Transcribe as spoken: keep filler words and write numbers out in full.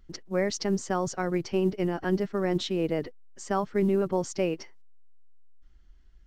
where stem cells are retained in a undifferentiated, self-renewable state.